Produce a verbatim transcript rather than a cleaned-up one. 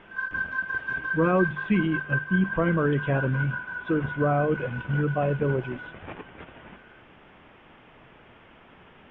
Roud C, a B Primary Academy, serves Roud and nearby villages.